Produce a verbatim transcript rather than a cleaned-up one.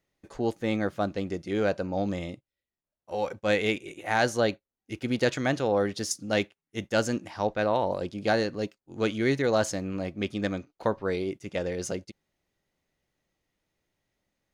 cool thing or fun thing to do at the moment, or but it, it has like it could be detrimental or just like it doesn't help at all. Like you got to like what you read your lesson, like making them incorporate together is like